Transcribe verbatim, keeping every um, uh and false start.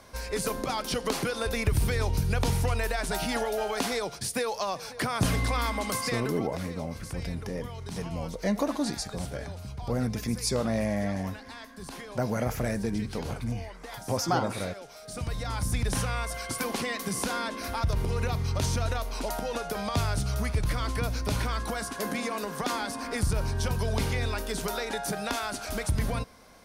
is about your ability to feel. Never fronted as a hero or a heel. Still a constant climb. I'm a stand. Sono due uomini l'uomo più potente del mondo. È ancora così secondo te? O è una definizione da guerra fredda e dintorni? Post guerra fredda. Some of y'all see the signs, still can't decide. Either put up or shut up or pull a demise. We can conquer the conquest and be on the rise. It's a jungle weekend like it's related to Nas. Makes me wonder.